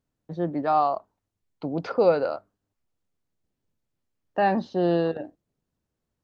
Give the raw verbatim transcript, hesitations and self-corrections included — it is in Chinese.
是比较独特的，但是